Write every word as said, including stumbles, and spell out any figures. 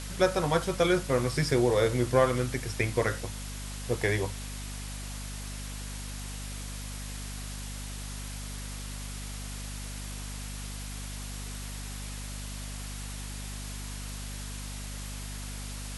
Plátano macho tal vez, pero no estoy seguro. Es muy probablemente que esté incorrecto lo que digo.